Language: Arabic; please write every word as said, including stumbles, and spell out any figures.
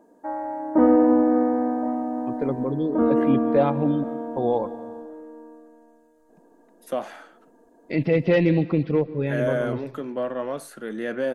قلت لك برضو الاكل بتاعهم حوار. صح. انت ايه تاني ممكن تروحه يعني بره آه مصر؟ ممكن بره مصر اليابان.